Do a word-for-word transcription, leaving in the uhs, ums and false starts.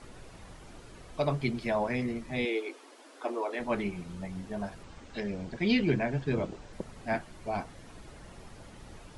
ก็ต้องกินเคียวให้ให้คำนวณให้พอดีอะไรอย่างนี้ใช่ไหมเออแต่ก็ยืดอยู่นะก็คือแบบนะว่า